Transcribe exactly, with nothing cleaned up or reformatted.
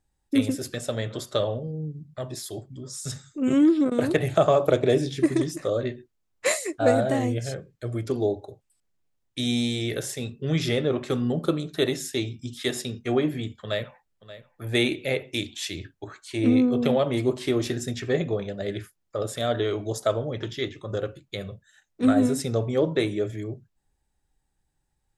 tem esses pensamentos tão absurdos para Uhum, criar, para criar esse tipo de história. Ai, verdade. é, é muito louco. E, assim, um gênero que eu nunca me interessei e que, assim, eu evito, né? Ver é It, porque eu tenho um Hum, amigo que hoje ele sente vergonha, né? Ele fala assim, olha, eu gostava muito de It quando eu era pequeno, mas, uhum. assim, não me odeia, viu?